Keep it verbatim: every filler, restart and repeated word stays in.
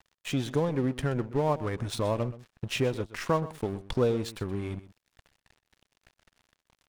She's going to return to Broadway this autumn, and she has a trunk full of plays to read.